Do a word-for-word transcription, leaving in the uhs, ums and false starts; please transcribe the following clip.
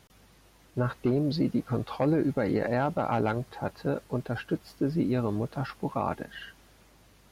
Nachdem sie die Kontrolle über ihr Erbe erlangt hatte, unterstützte sie ihre Mutter sporadisch.